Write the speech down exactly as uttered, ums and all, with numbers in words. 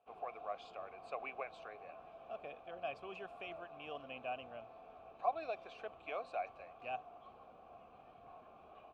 before the rush started, so we went straight in. Okay, very nice. What was your favorite meal in the main dining room? Probably like the shrimp gyoza, I think. Yeah.